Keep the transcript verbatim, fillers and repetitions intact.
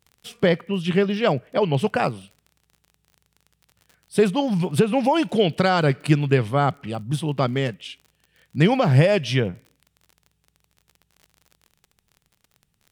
aspectos de religião. É o nosso caso. Vocês não, vocês não vão encontrar aqui no Devap, absolutamente, nenhuma rédea